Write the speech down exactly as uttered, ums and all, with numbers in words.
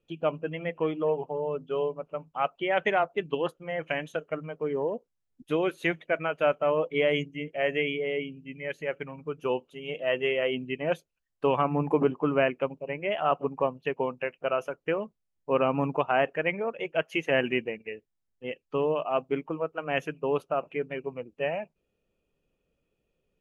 की कंपनी में कोई लोग हो जो मतलब आपके या फिर आपके दोस्त में फ्रेंड सर्कल में कोई हो जो शिफ्ट करना चाहता हो AI as a AI engineers या फिर उनको जॉब चाहिए एज ए एआई इंजीनियर्स, तो हम उनको बिल्कुल वेलकम करेंगे। आप उनको हमसे कांटेक्ट करा सकते हो और हम उनको हायर करेंगे और एक अच्छी सैलरी देंगे। ये- तो आप बिल्कुल मतलब ऐसे दोस्त आपके मेरे को मिलते हैं।